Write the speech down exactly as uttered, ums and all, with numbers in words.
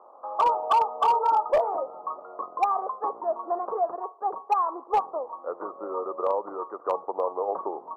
Oh, oh, oh, vad fel! Jag är respektlös, men jag kräver respekt, det är mitt motto. Jag syns du gör det bra, du gör inte skam på namnet Otto.